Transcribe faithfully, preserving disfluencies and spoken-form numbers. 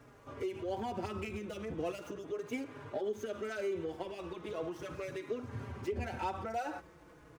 এই মহাভাগ্যে কিন্তু আমি বলা শুরু করেছি। অবশ্যই আপনারা এই মহাভাগ্যটি অবশ্যই আপনারা দেখুন, যেখানে আপনারা